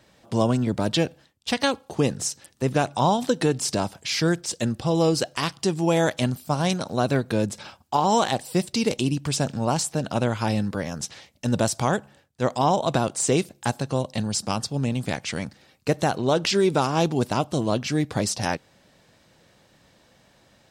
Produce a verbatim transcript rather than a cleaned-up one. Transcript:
Blowing your budget? Check out Quince. They've got all the good stuff, shirts and polos, activewear, and fine leather goods, all at fifty to eighty percent less than other high-end brands. And the best part? They're all about safe, ethical, and responsible manufacturing. Get that luxury vibe without the luxury price tag.